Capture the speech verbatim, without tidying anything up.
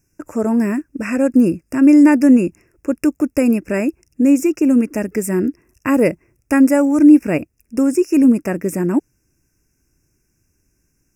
खरंआ भारतनि तामिलनाडुनि पुदुक्कोट्टाइनिफ्राय नैजि किल'मिटार गोजान आरो तान्जावुरनिफ्राय द'जि किल'मिटार गोजानाव।